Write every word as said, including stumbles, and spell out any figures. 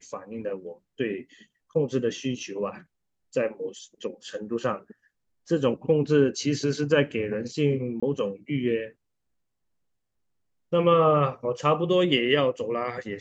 反映了我对控制的需求啊，在某种程度上，这种控制其实是在给人性某种预约。那么我差不多也要走啦，也